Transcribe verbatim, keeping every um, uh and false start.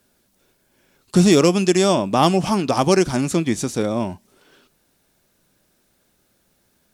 그래서 여러분들이요 마음을 확 놔버릴 가능성도 있었어요.